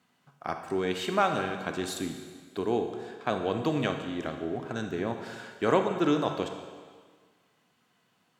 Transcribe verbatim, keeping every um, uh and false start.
앞으로의 희망을 가질 수 있도록 한 원동력이라고 하는데요. 여러분들은 어떠십니까?